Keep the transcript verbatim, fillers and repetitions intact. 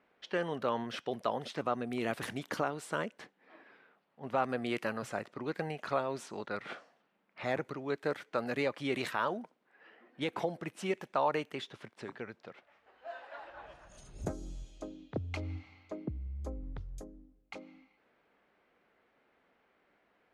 Und am spontansten, wenn man mir einfach Niklaus sagt. Und wenn man mir dann noch sagt Bruder Niklaus oder Herr Bruder, dann reagiere ich auch. Je komplizierter die Anrede, desto verzögerter.